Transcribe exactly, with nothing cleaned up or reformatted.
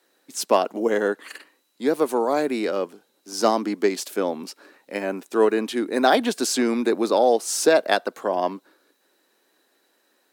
spot where you have a variety of zombie-based films and throw it into, and I just assumed it was all set at the prom.